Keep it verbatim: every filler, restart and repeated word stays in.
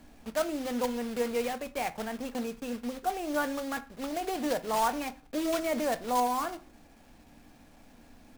มึงก็มีเงินลงเงินเดือนเยอะๆไปแจกคนนั้นที่คนนี้ทีมึงก็มีเงินมึงมามึงไม่ได้เดือดร้อนไงกูเนี่ยเดือดร้อน